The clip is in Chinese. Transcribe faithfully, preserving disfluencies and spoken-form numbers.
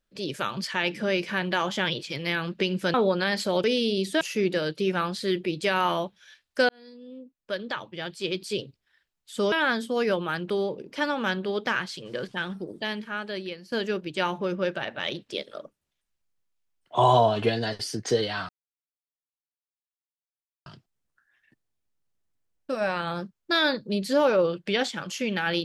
地方才可以看到像以前那样缤纷。我那时候去的地方是比较跟本岛比较接近，所以虽然说有蛮多看到蛮多大型的珊瑚，但它的颜色就比较灰灰白白一点了。哦，原来是这样。对啊，那你之后有比较想去哪里